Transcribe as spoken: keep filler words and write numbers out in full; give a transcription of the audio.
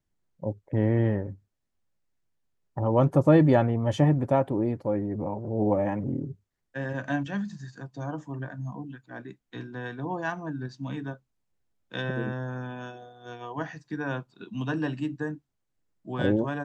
اوكي. هو انت طيب يعني المشاهد بتاعته ايه طيب، او هو يعني؟ آه انا مش عارف انت تت- تعرفه ولا لأ، انا هقول لك عليه اللي هو يعمل اسمه ايه ده. آه واحد كده مدلل جدا، ايوه. واتولد